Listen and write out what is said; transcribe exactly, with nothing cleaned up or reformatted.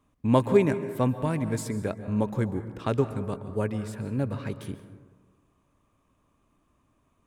ꯃꯈꯣꯏꯅ ꯐꯝ ꯄꯥꯏꯔꯤꯕꯁꯤꯡꯗ ꯃꯈꯣꯏꯕꯨ ꯊꯥꯗꯣꯛꯅꯕ ꯋꯥꯔꯤ ꯁꯥꯅꯅꯕ ꯍꯥꯏꯈꯤ꯫